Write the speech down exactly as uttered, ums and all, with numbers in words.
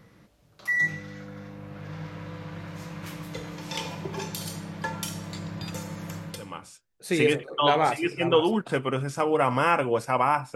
De más. Sí, sigue, eso, no, sigue siendo dulce, pero ese sabor amargo, esa base.